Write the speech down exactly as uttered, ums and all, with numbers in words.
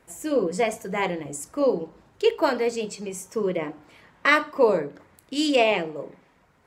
azul, já estudaram na school? Que quando a gente mistura a cor yellow